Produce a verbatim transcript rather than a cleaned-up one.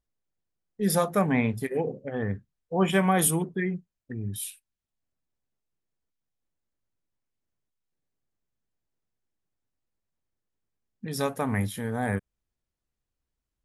Exatamente. Eu- é, hoje é mais útil isso. Exatamente, né?